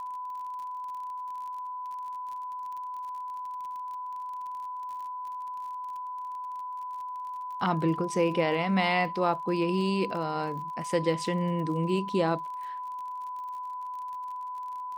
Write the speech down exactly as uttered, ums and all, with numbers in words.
आप बिल्कुल सही कह रहे हैं। मैं तो आपको यही सजेशन दूंगी कि आप